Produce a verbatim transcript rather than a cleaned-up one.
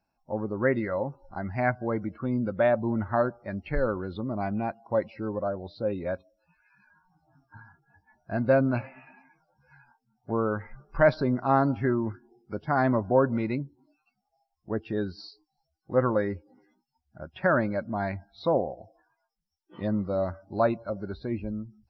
over the radio. I'm halfway between the baboon heart and terrorism, and I'm not quite sure what I will say yet. And then we're pressing on to the time of board meeting, which is literally uh, tearing at my soul in the light of the decision